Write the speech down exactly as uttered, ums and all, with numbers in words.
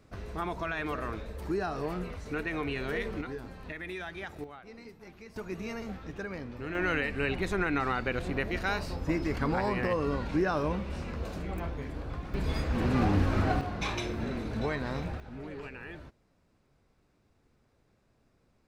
Vamos con la de morrón. Cuidado, ¿eh? No tengo miedo, ¿eh? No, he venido aquí a jugar. ¿Tiene el queso que tiene? Es tremendo. No, no, no, el, el queso no es normal, pero si te fijas... Sí, te jamón, todo, todo. Cuidado. Mm. Buena. Muy buena, ¿eh?